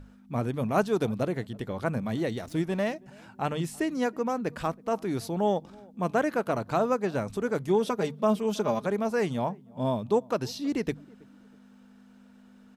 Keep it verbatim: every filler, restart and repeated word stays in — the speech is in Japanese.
まあでもラジオでも誰が聞いてるか分かんない。まあいいやいや、それでね、あのせんにひゃくまんで買ったというその、まあ誰かから買うわけじゃん。それが業者か一般消費者か分かりませんよ。うん、どっかで仕入れて